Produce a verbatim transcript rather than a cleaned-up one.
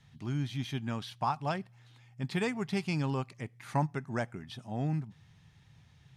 Blues You Should Know Spotlight, and today we're taking a look at Trumpet Records, owned